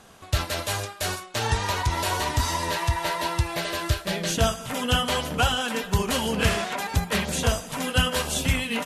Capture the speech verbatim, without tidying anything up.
امشب خونمون بله برونه، امشب خونمون شیرین